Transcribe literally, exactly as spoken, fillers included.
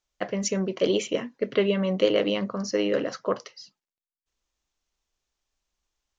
la pensión vitalicia que previamente le habían concedido las Cortes.